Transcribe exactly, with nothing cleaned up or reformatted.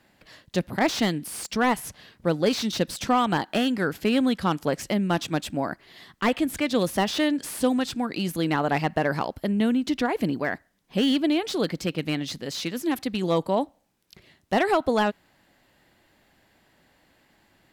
depression, stress, relationships, trauma, anger, family conflicts, and much, much more. I can schedule a session so much more easily now that I have BetterHelp and no need to drive anywhere. Hey, even Angela could take advantage of this. She doesn't have to be local. BetterHelp allows